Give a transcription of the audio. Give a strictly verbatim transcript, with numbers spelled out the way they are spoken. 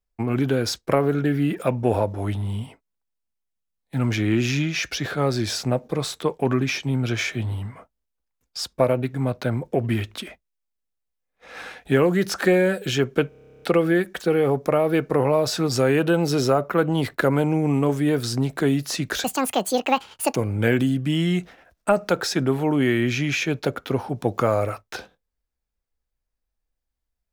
lidé spravedliví a bohabojní. Jenomže Ježíš přichází s naprosto odlišným řešením, s paradigmatem oběti. Je logické, že Petrovi, kterého právě prohlásil za jeden ze základních kamenů nově vznikající křesťanské církve, se to nelíbí a tak si dovoluje Ježíše tak trochu pokárat.